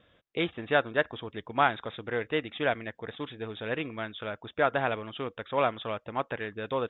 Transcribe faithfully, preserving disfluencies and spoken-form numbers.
Eesti on seadnud jätkusuutliku majanduskasvu prioriteediks ülemineku ressursitõhusale ringmajandusele, kus peatähelepanu suunatakse olemasolevate materjalide ja toodete